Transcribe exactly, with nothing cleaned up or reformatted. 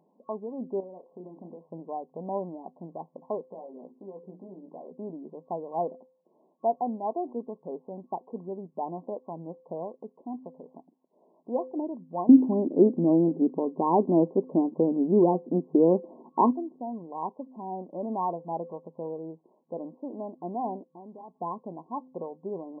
are really good at treating conditions like pneumonia, congestive heart failure, C O P D, diabetes, or cellulitis. But another group of patients that could really benefit from this care is cancer patients. The estimated one point eight million people diagnosed with cancer in the U S each year often spend lots of time in and out of medical facilities getting treatment and then end up back in the hospital dealing with